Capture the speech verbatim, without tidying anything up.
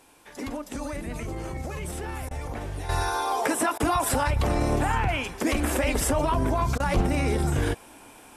He won't do it any. What he say? Cause I floss like, hey, big fame, so I walk like this.